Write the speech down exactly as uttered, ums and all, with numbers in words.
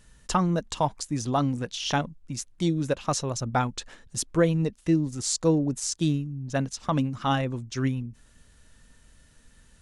Tongue that talks, these lungs that shout, these thews that hustle us about, this brain that fills the skull with schemes, and its humming hive of dreams.